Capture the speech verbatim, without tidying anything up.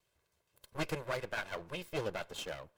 We can write about how we feel about the show,